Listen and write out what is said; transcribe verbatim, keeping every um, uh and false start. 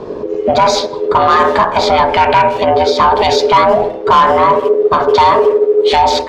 This comarca is located in the southwestern corner of the U S